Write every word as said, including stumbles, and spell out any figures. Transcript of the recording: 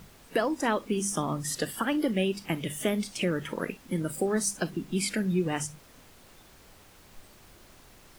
Belt out these songs to find a mate and defend territory in the forests of the eastern U S